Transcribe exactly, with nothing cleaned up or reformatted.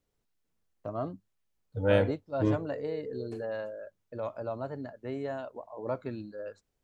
تمام. تمام. فدي بتبقى مم. شامله ايه ال- الع- العملات النقديه واوراق ال-